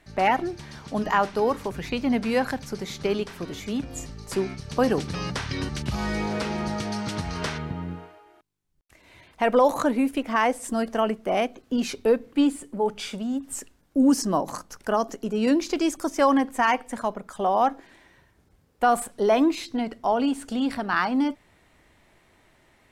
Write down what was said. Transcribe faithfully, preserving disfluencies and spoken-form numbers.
Bern und Autor von verschiedenen Büchern zu der Stellung der Schweiz zu Europa. Herr Blocher, häufig heisst es, Neutralität ist etwas, das die Schweiz ausmacht. Gerade in den jüngsten Diskussionen zeigt sich aber klar, dass längst nicht alle das Gleiche meinen.